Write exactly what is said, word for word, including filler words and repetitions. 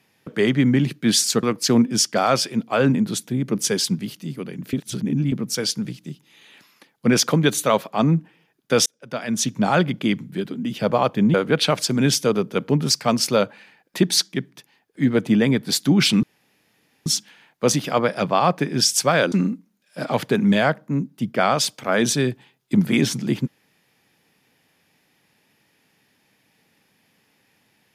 Babymilch bis zur Produktion ist Gas in allen Industrieprozessen wichtig oder in vielen Industrieprozessen wichtig. Und es kommt jetzt darauf an, dass da ein Signal gegeben wird. Und ich erwarte nicht, dass der Wirtschaftsminister oder der Bundeskanzler Tipps gibt über die Länge des Duschens. Was ich aber erwarte, ist zweierlei. Auf den Märkten die Gaspreise im Wesentlichen